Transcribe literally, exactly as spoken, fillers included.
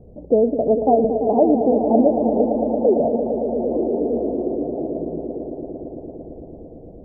Things that require slightly understanding.